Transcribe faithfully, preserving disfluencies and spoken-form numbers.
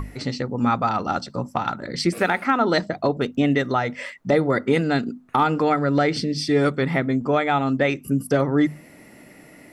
relationship with my biological father. She said I kind of left it open-ended, like they were in an ongoing relationship and had been going out on dates and stuff recently.